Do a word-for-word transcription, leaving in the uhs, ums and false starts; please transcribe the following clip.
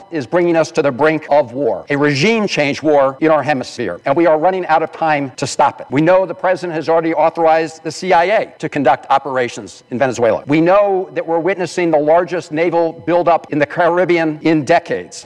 is bringing us to the brink of war, a regime change war in our hemisphere, and we are running out of time to stop it. We know the president has already authorized the C I A to conduct operations in Venezuela. We know that we're witnessing the largest naval buildup in the Caribbean in decades.